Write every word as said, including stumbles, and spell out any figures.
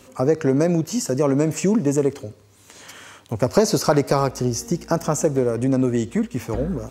avec le même outil, c'est-à-dire le même fuel des électrons. Donc après, ce sera les caractéristiques intrinsèques du nanovéhicule qui feront bah,